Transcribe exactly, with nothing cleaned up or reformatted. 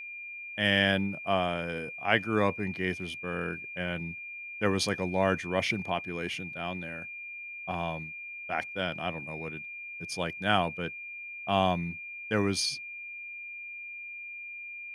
and uh, I grew up in Gaithersburg, and there was like a large Russian population down there um, back then. I don't know what it, it's like now, but um, there was